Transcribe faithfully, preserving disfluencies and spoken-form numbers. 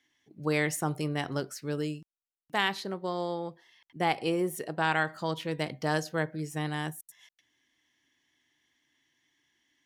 wear something that looks really fashionable, that is about our culture, that does represent us.